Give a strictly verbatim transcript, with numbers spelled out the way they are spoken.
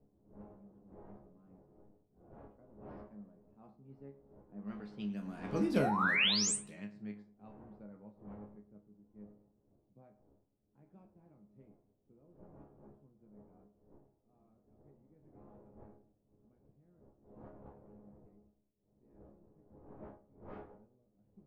Music. I remember seeing them. I believe they're in like one of the dance mix albums that I've also never picked up as a kid. But I got that on tape, so that was one of the first ones that I got. Uh, okay, you guys are gonna love this. My parents.